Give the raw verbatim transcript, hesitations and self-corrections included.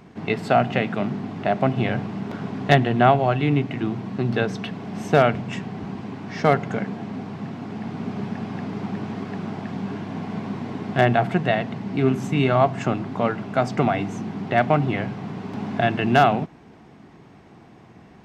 a search icon. Tap on here, and now all you need to do is just search shortcut, and after that you will see an option called customize. Tap on here, and now